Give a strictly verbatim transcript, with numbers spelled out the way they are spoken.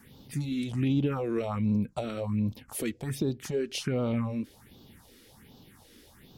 the leader um, um, foi P S Church um,